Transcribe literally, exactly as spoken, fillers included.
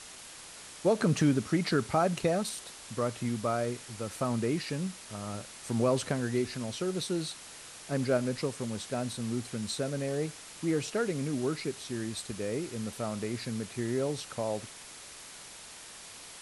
Welcome to the Preacher Podcast, brought to you by the Foundation uh, from Wells Congregational Services. I'm John Mitchell from Wisconsin Lutheran Seminary. We are starting a new worship series today in the Foundation materials called